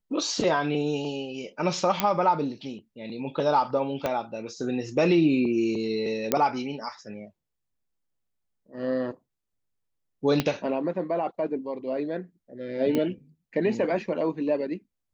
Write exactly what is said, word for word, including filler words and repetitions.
بص يعني انا الصراحه بلعب الاثنين، يعني ممكن العب ده وممكن العب ده، بس بالنسبه لي بلعب يمين احسن يعني. آه. وانت؟ انا عامه بلعب بادل برضو ايمن، انا ايمن مم. كان نفسي ابقى مم. اشول قوي في اللعبه دي.